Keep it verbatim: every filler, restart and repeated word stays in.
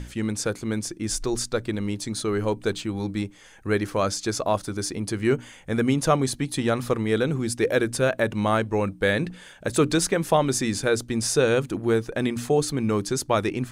Human Settlements is still stuck in a meeting, so we hope that you will be ready for us just after this interview. In the meantime, we speak to Jan Vermeulen, who is the editor at My Broadband. Uh, so Dis-Chem Pharmacies has been served with an enforcement notice by the